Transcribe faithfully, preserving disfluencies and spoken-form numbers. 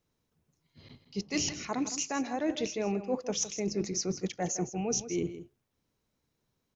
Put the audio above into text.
Гэтэл харамсалтай нь хорин жилийн өмнө түүх дурсгалын зүйлийг сүйтгэж байсан хүмүүс бий.